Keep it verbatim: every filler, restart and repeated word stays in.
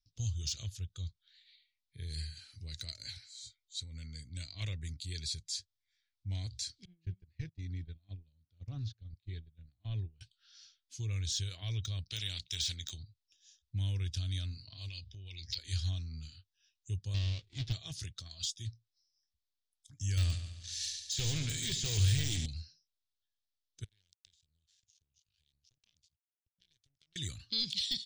Pohjois-Afrikka, vaikka semmoinen ne arabinkieliset maat, mm. sitten heti niiden alla on tämä ranskankielinen alue. Fulanissa se alkaa periaatteessa niin kuin Mauritanian alapuolelta ihan jopa Itä-Afrikaan asti. Ja se on iso heimo. Periaatteessa neljäkymmentä miljoonaa.